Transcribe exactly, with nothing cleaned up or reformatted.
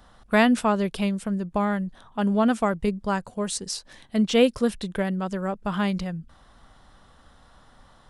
Grandfather came from the barn on one of our big black horses, and Jake lifted grandmother up behind him.